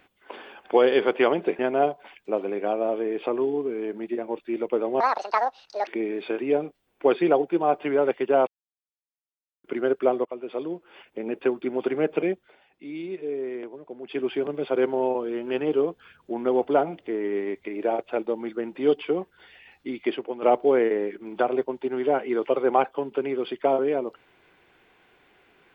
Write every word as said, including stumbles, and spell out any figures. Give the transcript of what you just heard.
Pues efectivamente, mañana la delegada de Salud, eh, Miriam Ortiz López de Ahumada, ha presentado lo que serían, pues sí, las últimas actividades que ya el primer plan local de salud en este último trimestre y, eh, bueno, con mucha ilusión empezaremos en enero un nuevo plan que, que irá hasta el dos mil veintiocho y que supondrá, pues, darle continuidad y dotar de más contenido, si cabe, a lo que